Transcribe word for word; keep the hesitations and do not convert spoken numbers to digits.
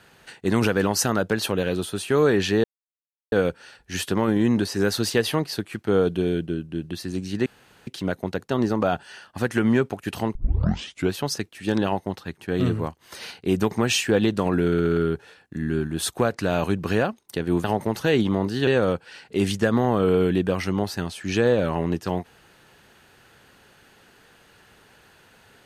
Et donc j'avais lancé un appel sur les réseaux sociaux et j'ai euh, justement une de ces associations qui s'occupe de, de, de, de ces exilés qui m'a contacté en disant bah en fait le mieux pour que tu te rendes compte de la situation, c'est que tu viennes les rencontrer, que tu ailles mmh. les voir. Et donc moi je suis allé dans le le, le squat la rue de Bréa qui avait ouvert rencontré et ils m'ont dit euh, évidemment euh, l'hébergement c'est un sujet. Alors on était en